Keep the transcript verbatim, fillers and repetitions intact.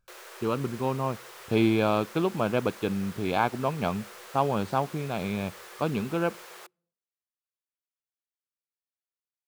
Chịu anh Bình Gôn thôi. Thì, ờ, cái lúc mà ra bịch trình thì ai cũng đón nhận, xong rồi sau khi này nè, có những cái rap